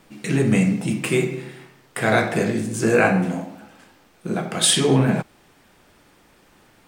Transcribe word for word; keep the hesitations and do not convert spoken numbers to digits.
elementi che caratterizzeranno la passione,